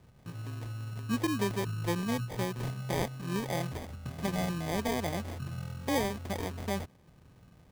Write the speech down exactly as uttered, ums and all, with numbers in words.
You can visit vineyard church dot U S to learn more about us or to access